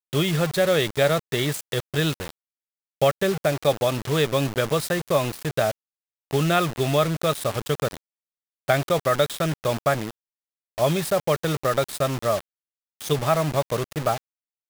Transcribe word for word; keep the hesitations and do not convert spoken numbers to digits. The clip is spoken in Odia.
ଦୁଇହଜାର ଏଗାର ତେଇଶ ଏପ୍ରିଲରେ ପଟେଲ୍ ତାଙ୍କ ବନ୍ଧୁ ଏବଂ ବ୍ୟବସାୟିକ ଅଂଶୀଦାର କୁନାଲ୍ ଗୁମର୍‌ଙ୍କ ସହଯୋଗରେ ତାଙ୍କ ପ୍ରଡକ୍ସନ୍ କମ୍ପାନୀ ଅମୀଶା ପଟେଲ୍ ପ୍ରଡକ୍ସନ୍‌ର ଶୁଭାରମ୍ଭ କରୁଥିବା